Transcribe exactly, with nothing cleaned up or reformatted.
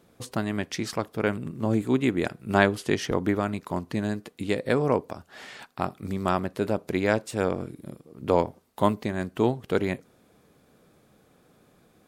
dostaneme čísla, ktoré mnohých udivia. Najústejšie obývaný kontinent je Európa. A my máme teda prijať do kontinentu, ktorý je